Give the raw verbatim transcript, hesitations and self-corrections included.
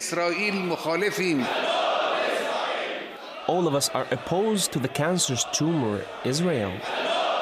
All of us are opposed to the cancer's tumor, Israel.